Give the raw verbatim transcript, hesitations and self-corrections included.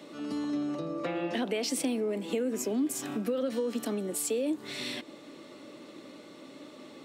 Radijsjes zijn gewoon heel gezond, boordevol vitamine C.